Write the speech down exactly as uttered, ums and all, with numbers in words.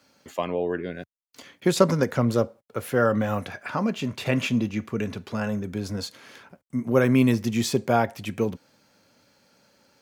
fun while we're doing it. Here's something that comes up a fair amount. How much intention did you put into planning the business? What I mean is, did you sit back? Did you build